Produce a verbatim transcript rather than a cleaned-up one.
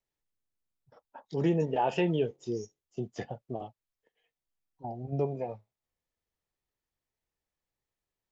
우리는 야생이었지, 진짜. 막, 어, 운동장.